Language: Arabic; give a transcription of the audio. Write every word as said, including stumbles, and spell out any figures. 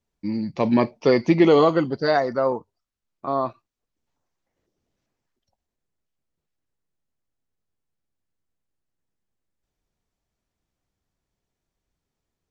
مم، طب ما ت- تيجي للراجل بتاعي ده. اه.